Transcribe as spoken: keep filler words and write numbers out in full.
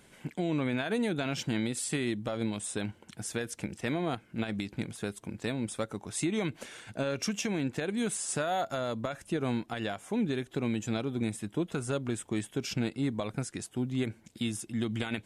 U novinarenju u današnjoj emisiji bavimo se svetskim temama, najbitnijom svetskom temom, svakako Sirijom. Čućemo intervju sa Bahtijerom Aljafom, direktorom Međunarodnog instituta za bliskoistočne i balkanske studije iz Ljubljane.